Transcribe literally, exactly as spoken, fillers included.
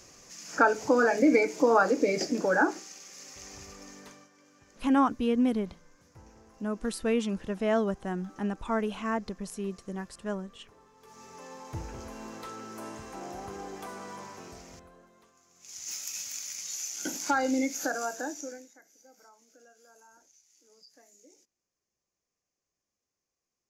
కలుపుకోవాలండి, వేపుకోవాలి పేస్ట్ ని కూడా. Cannot be admitted. No persuasion could avail with them, and the party had to proceed to the next village. five minutes తర్వాత చూడండి చక్కగా brown colour లో అలా రోస్ట్ అయింది.